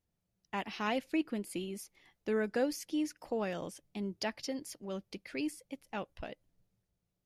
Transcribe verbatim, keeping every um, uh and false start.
At high frequencies, the Rogowski's coil's inductance will decrease its output.